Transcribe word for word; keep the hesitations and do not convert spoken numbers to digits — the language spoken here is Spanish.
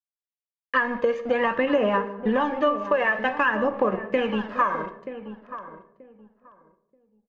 Antes de la pelea, London fue atacado por Teddy Hart.